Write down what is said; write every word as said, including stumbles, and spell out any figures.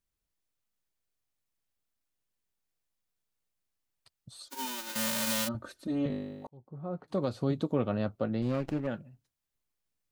そうだね。普通に告白とかそういうところかな。やっぱ恋愛系だよね。